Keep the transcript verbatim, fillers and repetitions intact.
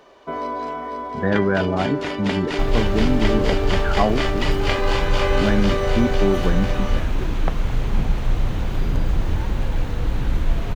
There were lights in the upper windows of the houses when the people went to bed.